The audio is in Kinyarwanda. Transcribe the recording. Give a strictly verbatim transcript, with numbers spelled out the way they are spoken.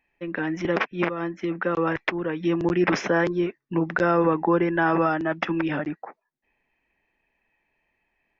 uburenganzira bw'ibanze bw'abaturage muri rusange n'ubw'abagore n'abana by'umwihariko